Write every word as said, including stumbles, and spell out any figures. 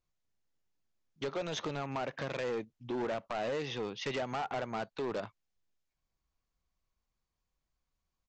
Yo conozco una marca re dura para eso, se llama Armatura.